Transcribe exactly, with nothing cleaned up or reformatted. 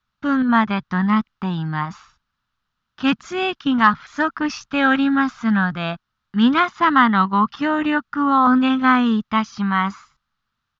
ぷんまでとなっています。血液が不足しておりますので、皆様のご協力をお願いいたします。